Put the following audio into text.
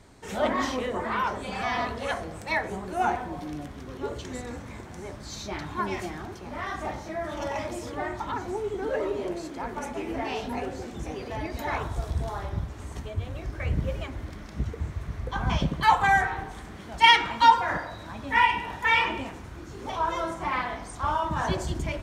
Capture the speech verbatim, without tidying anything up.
Good shoe. Wow. Yeah, yeah, very good. Good shoe. And it was shacking down. Get in your crate. Get in. Okay, over. Jump over. Frank, Frank. Almost had it. Almost. Did she take